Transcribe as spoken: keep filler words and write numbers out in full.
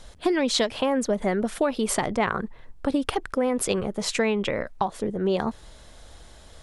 Henry shook hands with him before he sat down, but he kept glancing at the stranger all through the meal.